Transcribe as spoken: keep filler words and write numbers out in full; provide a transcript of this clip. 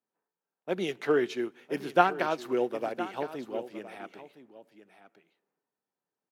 Let me encourage you. It is not God's will that I be healthy, wealthy, and happy.